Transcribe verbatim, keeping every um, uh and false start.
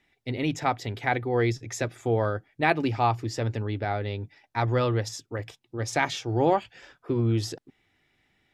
in any top ten categories except for Natalie Hoff, who's seventh in rebounding, Abril Resachror, who's